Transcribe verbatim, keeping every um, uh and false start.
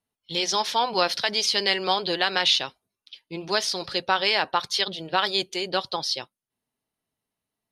Les enfants boivent traditionnellement de l'amacha, une boisson préparée à partir d'une variété d'hortensia.